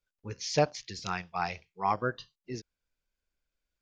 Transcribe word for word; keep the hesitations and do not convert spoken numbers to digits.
with sets designed by Robert Isbell.